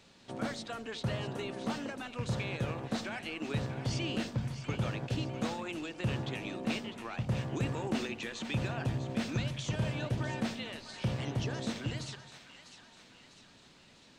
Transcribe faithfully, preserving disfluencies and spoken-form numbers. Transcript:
First understand the fundamental scale, starting with C. We're going to keep going with it until you get it right. We've only just begun. Make sure you practice and just listen.